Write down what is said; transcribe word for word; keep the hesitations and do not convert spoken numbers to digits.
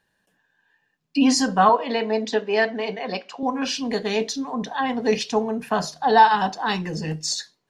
Diese Bauelemente werden in elektronischen Geräten und Einrichtungen fast aller Art eingesetzt.